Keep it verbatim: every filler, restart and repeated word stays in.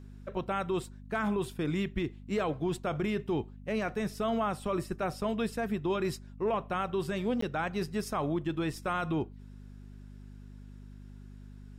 Deputados Carlos Felipe e Augusta Brito, em atenção à solicitação dos servidores lotados em unidades de saúde do Estado.